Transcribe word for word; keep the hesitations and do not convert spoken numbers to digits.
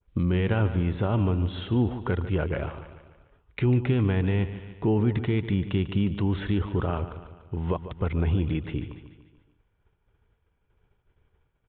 میرا ویزا منسوخ کر دیا گیا کیونکہ میں نے کووڈ کے ٹیکے کی دوسری خوراک وقت پر نہیں لی تھی۔